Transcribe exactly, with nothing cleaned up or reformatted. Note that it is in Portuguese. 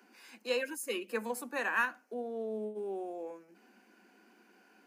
E aí eu já sei que eu vou superar o...